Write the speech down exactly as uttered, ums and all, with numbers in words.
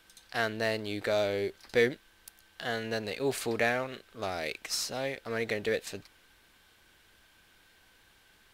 and then you go boom, and then they all fall down like so. I'm only going to do it for